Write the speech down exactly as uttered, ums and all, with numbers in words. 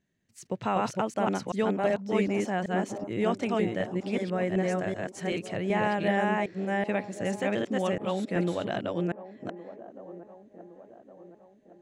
på paus, allt annat jobbar jag på inte så här, så här, jag tänkte inte okej vad är nästa steg i karriären, för verkligen så jag ställer ett mål och ska nå där då.